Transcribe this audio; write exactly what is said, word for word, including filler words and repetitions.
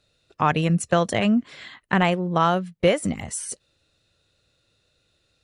audience building, and I love business.